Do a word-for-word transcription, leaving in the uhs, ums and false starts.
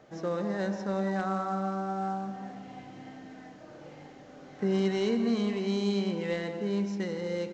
සොය සොයා පිරිනිවි වැටිසේ